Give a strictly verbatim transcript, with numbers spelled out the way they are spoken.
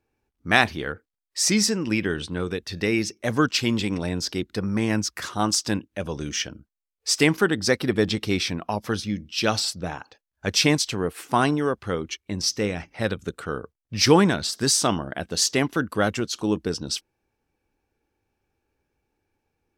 Matt here. Seasoned leaders know that today's ever-changing landscape demands constant evolution. Stanford Executive Education offers you just that, a chance to refine your approach and stay ahead of the curve. Join us this summer at the Stanford Graduate School of Business.